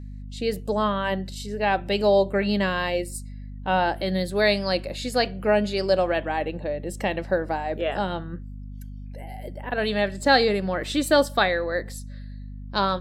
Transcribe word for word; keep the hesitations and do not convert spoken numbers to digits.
She is blonde. She's got big old green eyes. Uh, and is wearing like, she's like grungy Little Red Riding Hood is kind of her vibe. Yeah. Um, I don't even have to tell you anymore. She sells fireworks. Um,